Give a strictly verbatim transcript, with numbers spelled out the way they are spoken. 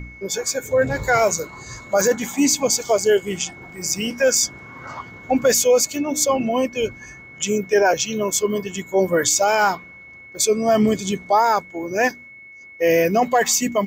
a não ser que você for na casa. Mas é difícil você fazer visitas com pessoas que não são muito de interagir, não são muito de conversar, a pessoa não é muito de papo, né? É, não participa